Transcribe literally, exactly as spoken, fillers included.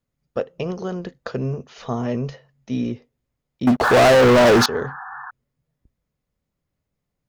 But England couldn't find the equaliser.